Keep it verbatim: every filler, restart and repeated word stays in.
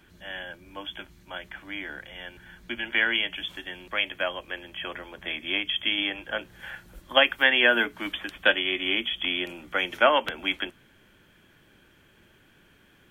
uh, most of my career, and we've been very interested in brain development in children with A D H D, and, and like many other groups that study A D H D and brain development, we've been